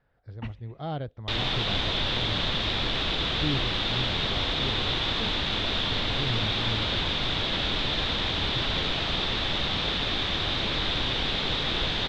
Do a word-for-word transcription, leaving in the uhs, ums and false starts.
Ja semmoista niinku äärettömän läpivää.